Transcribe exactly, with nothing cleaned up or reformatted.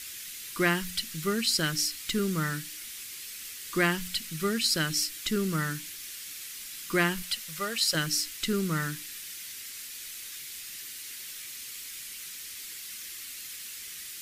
graft versus tumor, graft versus tumor, graft versus tumor.